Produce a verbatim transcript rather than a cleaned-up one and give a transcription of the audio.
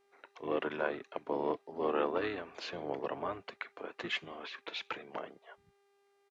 Лорелей або Лорелея – символ романтики, поетичного світосприймання.